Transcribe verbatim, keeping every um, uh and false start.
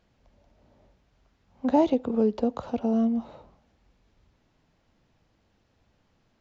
гарик бульдог харламов